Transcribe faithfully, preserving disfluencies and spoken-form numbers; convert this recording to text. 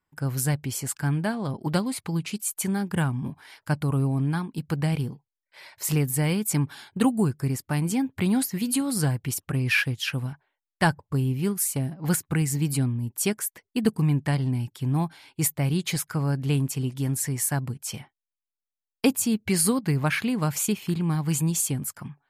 В записи скандала удалось получить стенограмму, которую он нам и подарил. Вслед за этим другой корреспондент принес видеозапись происшедшего. Так появился воспроизведенный текст и документальное кино исторического для интеллигенции события. Эти эпизоды вошли во все фильмы о Вознесенском.